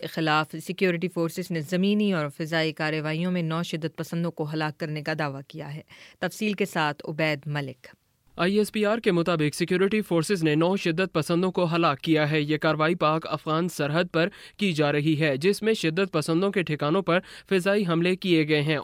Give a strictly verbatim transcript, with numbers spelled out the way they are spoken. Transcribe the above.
ख़िलाफ़ security forces ने ज़मीनी और फ़िज़ाई कार्रवाइयों में नौ शिद्दत पसंदों को हलाक करने का दावा किया है। तफसील के साथ Ubaid Malik. I S P R के मुताबिक सिक्योरिटी फोर्सेस ने नौ शिद्दत पसंदों को हलाक किया है। ये कार्रवाई पाक अफगान सरहद पर की जा रही है, जिसमें शिद्दत पसंदों के ठिकानों पर फ़िज़ाई हमले किए गए हैं